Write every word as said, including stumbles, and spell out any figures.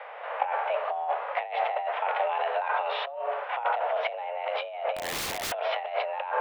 Partico creșterea foarte mare de la consum, foarte puțină energie din resurse regenerabile.